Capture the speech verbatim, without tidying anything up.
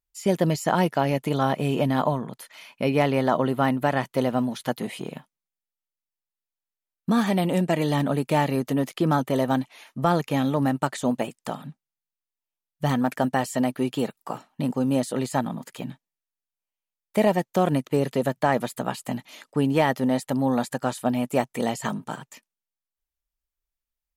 Sieltä, missä aikaa ja tilaa ei enää ollut, ja jäljellä oli vain värähtelevä musta tyhjiö. Maa hänen ympärillään oli kääriytynyt kimaltelevan, valkean lumen paksuun peittoon. Vähän matkan päässä näkyi kirkko, niin kuin mies oli sanonutkin. Terävät tornit piirtyivät taivasta vasten, kuin jäätyneestä mullasta kasvaneet jättiläishampaat.